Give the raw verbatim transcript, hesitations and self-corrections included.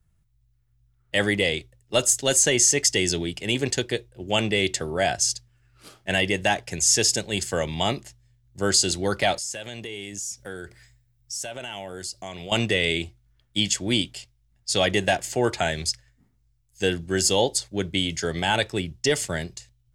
every day. Let's let's say six days a week, and even took it one day to rest. And I did that consistently for a month versus work out seven days or seven hours on one day each week. So I did that four times. The results would be dramatically different